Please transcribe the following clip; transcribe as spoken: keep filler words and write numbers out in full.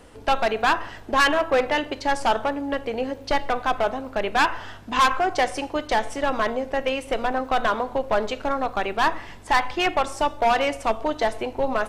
करिबा, धान क्विंटाल पिछा सर्वनिम्न तीन हजार टंका प्रदान करिबा, भाग चाषी को चाषीर मान्यता दे सेमानक नाम को पंजीकरण करिबा, साठ वर्ष पर सबु चाषी को